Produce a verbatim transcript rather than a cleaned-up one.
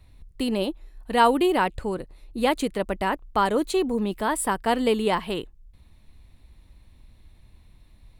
तिने 'राउडी राठोर' या चित्रपटात पारोची भूमिका साकारलेली आहे.